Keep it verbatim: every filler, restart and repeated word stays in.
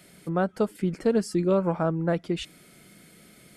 من تا فیلتر سیگار رو هم نکشیدم.